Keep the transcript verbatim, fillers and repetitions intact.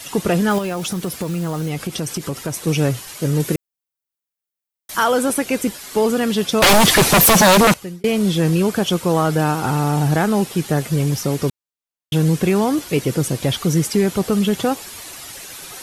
prehnalo, ja už som to spomínala v nejakej časti podcastu, že vnútri. Ale zase keď si pozriem, že čo Anička jedla ten deň, že Milka čokoláda a hranolky, tak nemusel to že Nutrilon. Viete, to sa ťažko zisťuje potom, že čo?